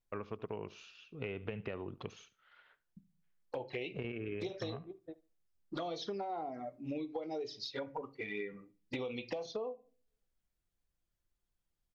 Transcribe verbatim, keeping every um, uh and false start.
a los otros eh, veinte adultos. Ok, Eh, fíjate, ajá, no, es una muy buena decisión porque, digo, en mi caso,